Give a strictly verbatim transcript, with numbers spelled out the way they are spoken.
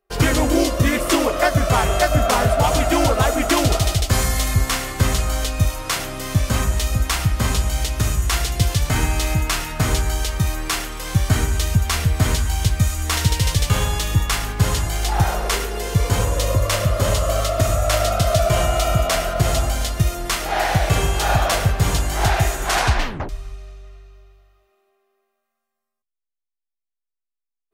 Give a whoop, get to it. Everybody, everybody's why we do it like we do it.